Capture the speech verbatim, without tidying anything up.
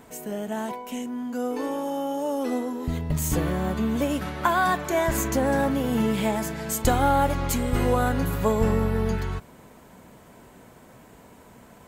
that I can go. And suddenly our destiny has started to unfold.